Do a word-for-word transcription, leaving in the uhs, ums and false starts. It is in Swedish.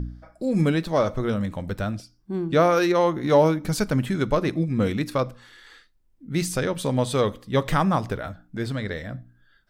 omöjligt att vara på grund av min kompetens. Mm. Jag, jag, jag kan sätta mitt huvud på att det är omöjligt för att vissa jobb som har sökt, jag kan allt det där. Det är som är grejen.